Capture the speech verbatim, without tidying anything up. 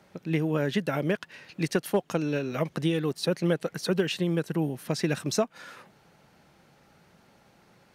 اللي هو جد عميق اللي تتفوق العمق ديالو تسعة وعشرين متر فاصلة خمسة.